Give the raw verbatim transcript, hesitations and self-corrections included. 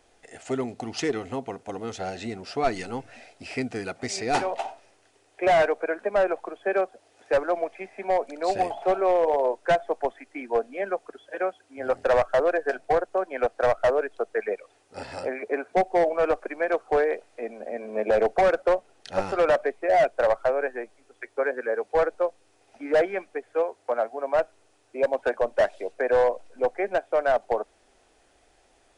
fueron cruceros, ¿no? Por, por lo menos allí en Ushuaia, ¿no? Y gente de la P C A. Sí, pero, claro, pero el tema de los cruceros se habló muchísimo y no sí. hubo un solo caso positivo, ni en los cruceros, ni en los trabajadores del puerto, ni en los trabajadores hoteleros. El, el foco, uno de los primeros fue en, en el aeropuerto, ah. no solo la P C A, trabajadores de distintos sectores del aeropuerto, y de ahí empezó, con alguno más, digamos, el contagio. Pero lo que es la zona por